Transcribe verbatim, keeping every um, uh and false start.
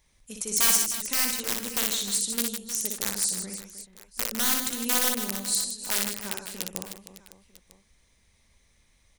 It is as its counter-indications to me, said Glastonbury, but man to you and yours are incalculable.